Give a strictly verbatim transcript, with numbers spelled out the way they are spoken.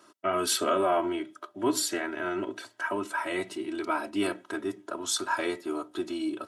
آه سؤال عميق. بُص، يعني أنا نقطة التحوّل في حياتي اللي بعديها ابتديت أبُص لحياتي وابتدي